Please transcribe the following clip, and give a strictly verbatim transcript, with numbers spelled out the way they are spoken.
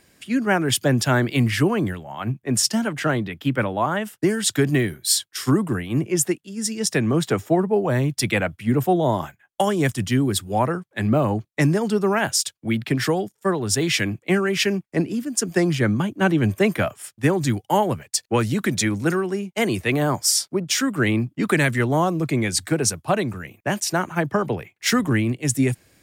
If you'd rather spend time enjoying your lawn instead of trying to keep it alive, there's good news. TruGreen is the easiest and most affordable way to get a beautiful lawn. All you have to do is water and mow, and they'll do the rest. Weed control, fertilization, aeration, and even some things you might not even think of. They'll do all of it, while you can do literally anything else. With TruGreen, you can have your lawn looking as good as a putting green. That's not hyperbole. TruGreen is the